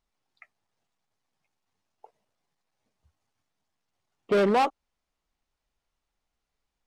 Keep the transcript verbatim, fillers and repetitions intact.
They locked